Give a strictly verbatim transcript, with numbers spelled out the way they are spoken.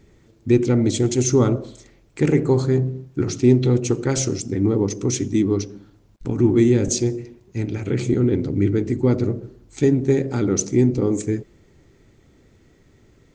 de transmisión sexual que recoge los ciento ocho casos de nuevos positivos por V I H en la región en dos mil veinticuatro frente a los ciento once